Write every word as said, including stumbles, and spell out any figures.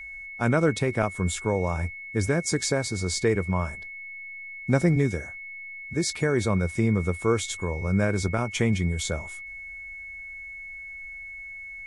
Another takeout from Scroll-I is that success is a state of mind. Nothing new there. This carries on the theme of the first scroll, and that is about changing yourself.